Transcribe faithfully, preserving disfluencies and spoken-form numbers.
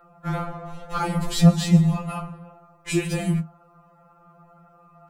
还不相信我吗？是的。